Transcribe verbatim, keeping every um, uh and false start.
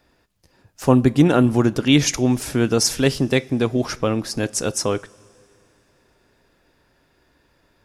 Von Beginn an wurde Drehstrom für das flächendeckende Hochspannungsnetz erzeugt.